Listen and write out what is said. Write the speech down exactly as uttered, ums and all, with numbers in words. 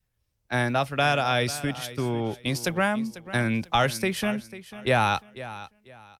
And after that, I switched to Instagram and ArtStation. Yeah.